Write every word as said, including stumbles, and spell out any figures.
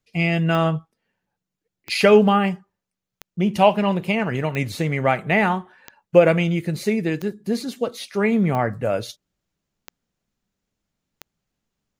and uh, show my me talking on the camera. You don't need to see me right now, but I mean, you can see that th- this is what StreamYard does.